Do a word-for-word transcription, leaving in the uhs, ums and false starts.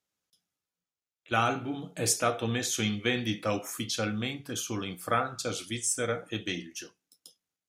L'album è stato messo in vendita ufficialmente solo in Francia, Svizzera e Belgio.